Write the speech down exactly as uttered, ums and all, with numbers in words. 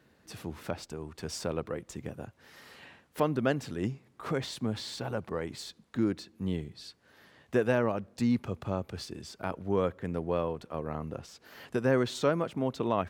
It's a full festival to celebrate together. Fundamentally, Christmas celebrates good news, that there are deeper purposes at work in the world around us, that there is so much more to life